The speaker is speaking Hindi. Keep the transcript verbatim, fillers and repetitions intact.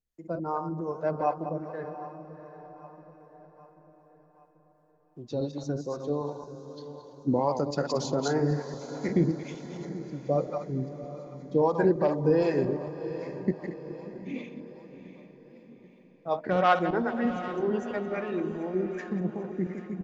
का नाम जो होता है बाबू बनकर। जल्दी से सोचो। बहुत अच्छा क्वेश्चन है। ब- चौधरी बलदेव। आपको हरा देना ना, मूवीज के अंदर ही मूवीज।